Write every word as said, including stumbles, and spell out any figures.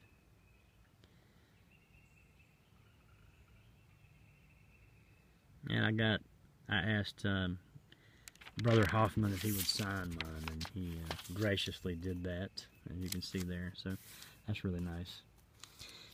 And I got, I asked um, Brother Hoffman if he would sign mine, and he uh, graciously did that, as you can see there. So that's really nice.